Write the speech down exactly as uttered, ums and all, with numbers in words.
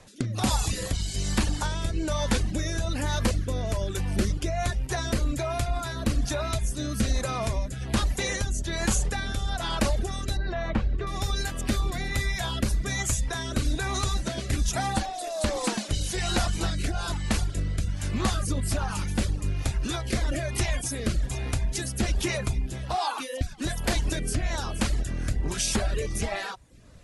I know that we'll have a ball if we get down and go out and just lose it all. I feel stressed out, I don't wanna let go. Let's go way out, spaced out and lose the control. Feel up like hot, Mazel tov. Look at her dancing, just take it off. Let's make the town, we'll shut it down.